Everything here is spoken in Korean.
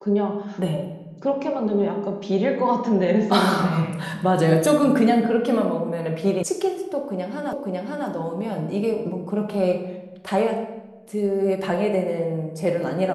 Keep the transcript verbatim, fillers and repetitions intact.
그냥 어 네. 그렇게 만들면 약간 비릴 것 같은데 이랬었는데. 맞아요. 쪼금 그냥 그렇게만 먹으면은 비리 치킨 스톡 그냥 하나 그냥 하나 넣으면 이게 뭐 그렇게 다이어트에 방해되는 재료는 아니라